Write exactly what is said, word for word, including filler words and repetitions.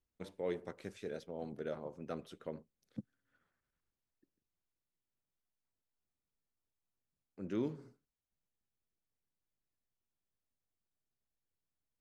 brauche ich ein paar Käffchen erstmal, um wieder auf den Damm zu kommen. Und du?